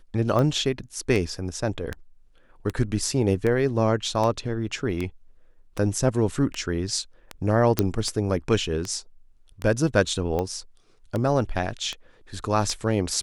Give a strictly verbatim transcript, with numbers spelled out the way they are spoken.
in an unshaded space in the center, where could be seen a very large solitary tree, then several fruit trees, gnarled and bristling like bushes, beds of vegetables, a melon patch, whose glass frames